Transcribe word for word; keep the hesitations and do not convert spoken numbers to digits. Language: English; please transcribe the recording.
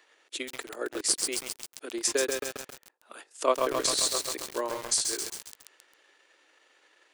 June could hardly speak, but he said, "I thought there was something wrong, Sue."